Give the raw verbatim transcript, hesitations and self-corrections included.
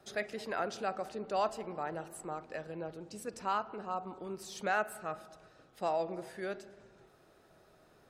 schrecklichen Anschlag auf den dortigen Weihnachtsmarkt erinnert. Und diese Taten haben uns schmerzhaft vor Augen geführt,